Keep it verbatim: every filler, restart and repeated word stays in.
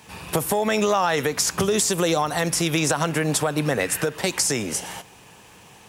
Performing live exclusively on M T V's one hundred twenty minutes, the Pixies.